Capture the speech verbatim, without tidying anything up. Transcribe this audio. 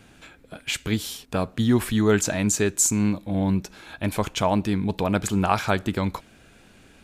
sprich da Biofuels einsetzen und einfach schauen, die Motoren ein bisschen nachhaltiger und